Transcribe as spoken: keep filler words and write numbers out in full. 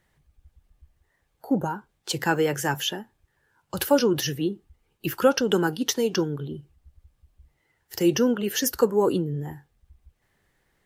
Kuba, ciekawy jak zawsze, otworzył drzwi i wkroczył do magicznej dżungli. W tej dżungli wszystko było inne.